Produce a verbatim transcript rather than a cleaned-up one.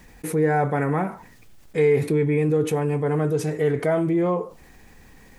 Fui a Panamá, eh, estuve viviendo ocho años en Panamá, entonces el cambio